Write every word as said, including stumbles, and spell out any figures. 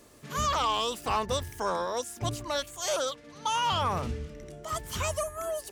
I found it first, which makes it mine. That's how the rules